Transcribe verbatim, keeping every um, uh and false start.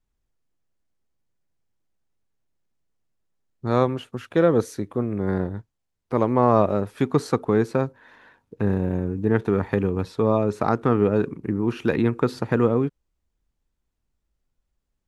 اه مش مشكلة، بس يكون آه، طالما آه، في قصة كويسة، آه، الدنيا بتبقى حلوة. بس هو ساعات ما بيبقى- بيبقوش لاقيين قصة حلوة قوي.